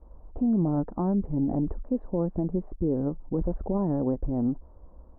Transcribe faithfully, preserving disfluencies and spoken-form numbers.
King Mark armed him and took his horse and his spear, with a squire with him.